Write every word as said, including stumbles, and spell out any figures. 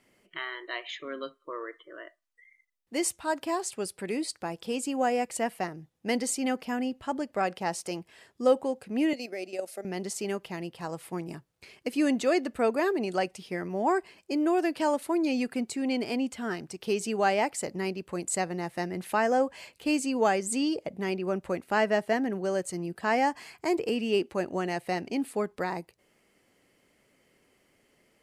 and I sure look forward to it. This podcast was produced by K Z Y X F M, Mendocino County Public Broadcasting, local community radio from Mendocino County, California. If you enjoyed the program and you'd like to hear more, in Northern California you can tune in anytime to K Z Y X at ninety point seven F M in Philo, K Z Y Z at ninety-one point five F M in Willits and Ukiah, and eighty-eight point one F M in Fort Bragg.